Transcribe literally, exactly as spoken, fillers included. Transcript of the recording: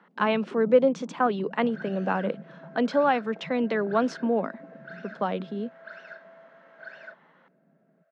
I am forbidden to tell you anything about it until I have returned there once more," replied he.